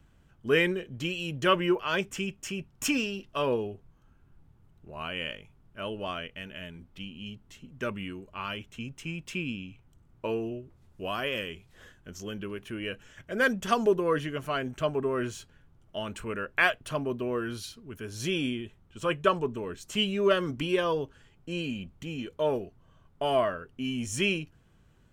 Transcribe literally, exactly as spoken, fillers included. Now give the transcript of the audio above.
Lynn, D E W I T T T O Y A. L Y N N D E W I T T T O Y A. That's Lynn Do It To Ya. And then Tumbledores, you can find Tumbledores on Twitter at Tumbledores with a Z, just like Dumbledore's. T U M B L E D O R E Z.